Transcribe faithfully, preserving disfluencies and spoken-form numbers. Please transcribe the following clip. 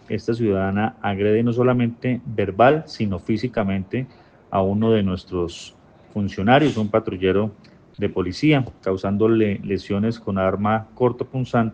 esta ciudadana agrede no solamente verbal, sino físicamente a uno de nuestros funcionarios, un patrullero de policía, causándole lesiones con arma cortopunzante